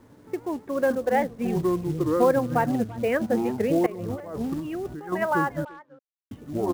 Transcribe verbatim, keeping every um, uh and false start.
Cultura no Brasil. Foram quatrocentas e trinta e duas mil toneladas.